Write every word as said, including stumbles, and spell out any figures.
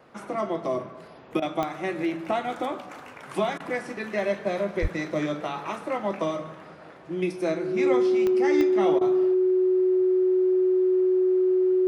Astra Motor, Bapak Henry Tanoto, Vice President Director P T Toyota Astra Motor, Mister Hiroshi Kayukawa.